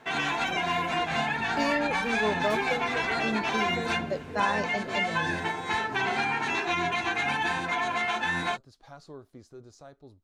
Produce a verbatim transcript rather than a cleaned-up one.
Here we were welcomed indeed, but by an enemy. At this Passover feast, the disciples